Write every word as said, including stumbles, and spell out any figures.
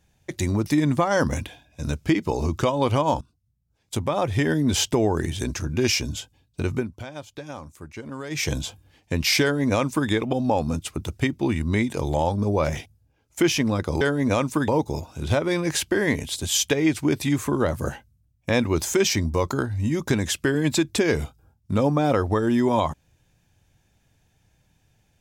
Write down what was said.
connecting with the environment and the people who call it home. It's about hearing the stories and traditions that have been passed down for generations and sharing unforgettable moments with the people you meet along the way. Fishing Like a Sharing Unforgettable Local is having an experience that stays with you forever. And with Fishing Booker, you can experience it too, no matter where you are.